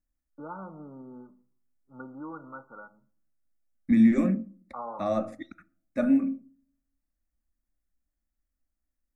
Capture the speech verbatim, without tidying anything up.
يعني مليون مثلا. مليون. اه. اه في. طب